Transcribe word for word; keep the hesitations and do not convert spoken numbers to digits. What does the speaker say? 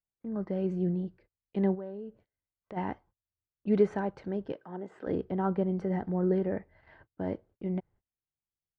single day is unique in a way that you decide to make it, honestly. And I'll get into that more later. But you're